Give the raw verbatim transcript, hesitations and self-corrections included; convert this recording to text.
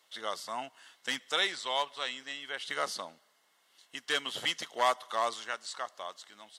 investigação, tem três óbitos ainda em investigação. E temos vinte e quatro casos já descartados, que não